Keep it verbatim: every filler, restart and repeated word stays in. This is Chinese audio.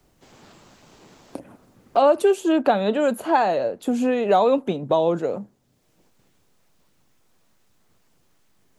呃，就是感觉就是菜，就是然后用饼包着。